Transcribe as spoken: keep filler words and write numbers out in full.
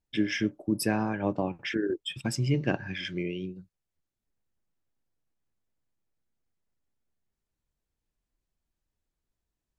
只是顾家，然后导致缺乏新鲜感，还是什么原因呢？